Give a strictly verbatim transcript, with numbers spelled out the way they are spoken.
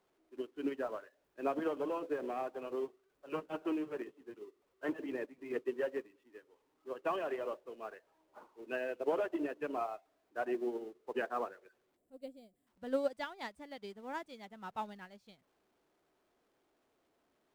ဒီလိုဆွေးနွေးကြပါတယ်။နောက်ပြီးတော့လောလောဆယ်မှာကျွန်တော်တို့အလွန်အဆွေးနွေးပွဲတွေရှိတယ်လို့တိုင်းပြည်နယ်အသီးသီးရဲ့တင်ပြချက်တွေရှိတယ်ပေါ့။ဒီအကြောင်းအရာတွေကတော့သုံးပါတယ်။ဟိုနဲ့သဘောထားကြီးညာချက်မှာဒါတွေကိုပေါ်ပြထားပါတယ်ဗျ။ဟုတ်ကဲ့ရှင်ဘလို့အကြောင်းအရာချက်လက်တွေသဘောထားကြီးညာချက်မှာပါဝင်တာလဲရှင်။